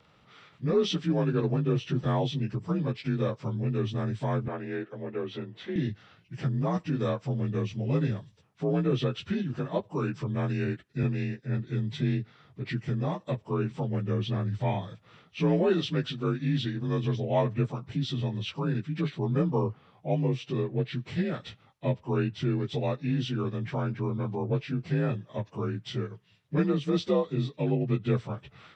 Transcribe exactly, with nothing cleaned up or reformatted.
Notice if you want to go to Windows two thousand, you can pretty much do that from Windows ninety-five, ninety-eight, and Windows N T. You cannot do that from Windows Millennium. For Windows X P, you can upgrade from ninety-eight, M E, and N T, but you cannot upgrade from Windows ninety-five. So in a way, this makes it very easy, even though there's a lot of different pieces on the screen. If you just remember almost uh, what you can't upgrade to, it's a lot easier than trying to remember what you can upgrade to. Windows Vista is a little bit different.